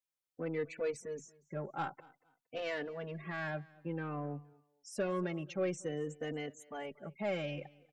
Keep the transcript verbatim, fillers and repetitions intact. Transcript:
when your choices go up. And when you have, you know, so many choices, then it's like, okay,